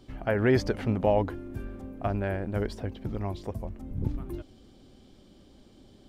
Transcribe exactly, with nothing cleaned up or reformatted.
I raised it from the bog, and uh, now it's time to put the non-slip on.